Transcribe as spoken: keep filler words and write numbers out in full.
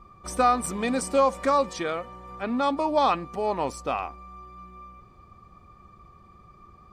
Kazakhstan's Minister of Culture and number one porno star.